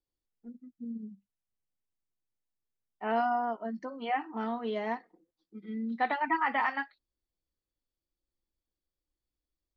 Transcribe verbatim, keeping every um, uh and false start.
Mhm. Oh, untung ya, mau ya. Mhm, kadang-kadang ada anak